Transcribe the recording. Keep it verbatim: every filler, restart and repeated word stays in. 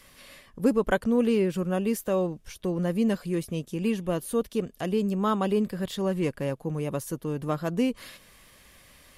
Вы папракнулі журналістаў, што ў навінах ёсць нейкія лічбы, адсоткі, але няма маленькага чалавека, якому я вас цытую два гады.